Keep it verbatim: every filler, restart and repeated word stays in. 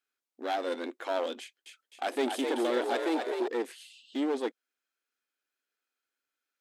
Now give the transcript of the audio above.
rather than college. I think I he think could learn. I think if he was like